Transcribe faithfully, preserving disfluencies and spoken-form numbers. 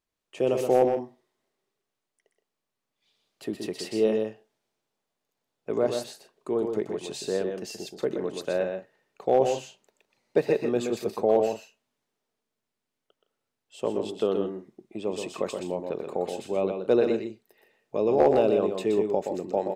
Turn a form, two ticks here, the rest going pretty much the same, distance pretty much there. Course, bit hit and miss with the course. Someone's done, he's obviously question marked at the course as well. Ability, well they're all nearly on two apart from the bottom